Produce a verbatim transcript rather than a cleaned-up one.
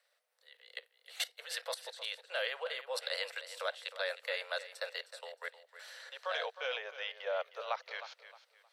it, it was impossible to use. No, it, it wasn't a hindrance to actually playing the game as intended at all, really. You brought it up earlier, the, um, the lack of